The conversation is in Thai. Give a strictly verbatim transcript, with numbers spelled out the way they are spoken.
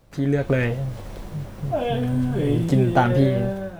พี่เลือกเลยกินตามพี่